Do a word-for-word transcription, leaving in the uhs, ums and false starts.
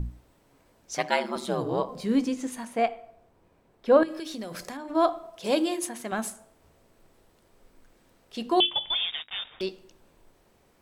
社会保障を充実させ、教育費の負担を軽減させます。気候